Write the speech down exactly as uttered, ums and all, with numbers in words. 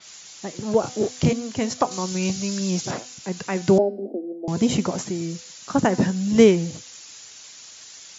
Like what can can stop nominating me. It's like I I don't want this anymore. Then she got say cause like 很累